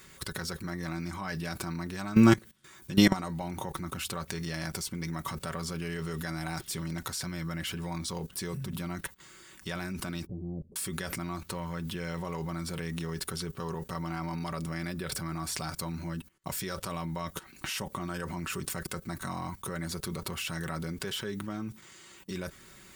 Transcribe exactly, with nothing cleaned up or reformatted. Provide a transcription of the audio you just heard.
ezek megjelenni, ha egyáltalán megjelennek. De nyilván a bankoknak a stratégiáját azt mindig meghatározza, hogy a jövő generációinak a szemében is egy vonzó opciót tudjanak jelenteni. Független attól, hogy valóban ez a régió itt Közép-Európában el van maradva, én egyértelműen azt látom, hogy a fiatalabbak sokkal nagyobb hangsúlyt fektetnek a környezettudatosságra a döntéseikben, illetve